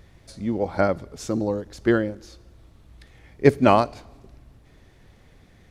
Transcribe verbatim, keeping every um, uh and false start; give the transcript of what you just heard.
you will have a similar experience. If not,